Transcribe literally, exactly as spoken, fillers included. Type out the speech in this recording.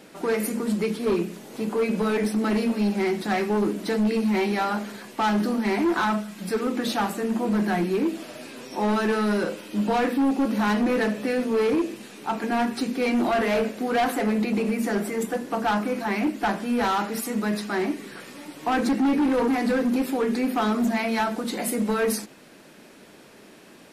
आपको ऐसे कुछ दिखे कि कोई बर्ड्स मरी हुई हैं, चाहे वो जंगली हैं या पालतू हैं, आप जरूर प्रशासन को बताइए। और बर्ड फ्लू को ध्यान में रखते हुए अपना चिकन और एग पूरा सत्तर डिग्री सेल्सियस तक पका के खाएं ताकि आप इससे बच पाएं। और जितने भी लोग हैं जो इनके पोल्ट्री फार्म्स हैं या कुछ ऐसे बर्ड्स